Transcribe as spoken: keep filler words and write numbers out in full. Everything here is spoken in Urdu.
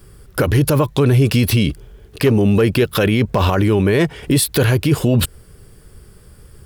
کبھی توقع نہیں کی تھی کہ ممبئی کے قریب پہاڑیوں میں اس طرح کی خوب